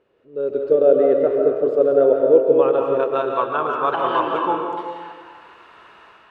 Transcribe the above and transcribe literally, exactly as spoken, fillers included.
دكتورة لإتاحة الفرصة لنا وحضوركم معنا في هذا البرنامج، بارك الله بكم.